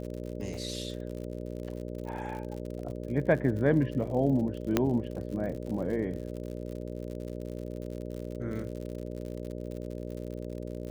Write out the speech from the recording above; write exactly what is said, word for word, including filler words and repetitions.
ماشي. أكلتك إزاي مش لحوم ومش طيور ومش أسماك؟ أمال إيه؟ إمم.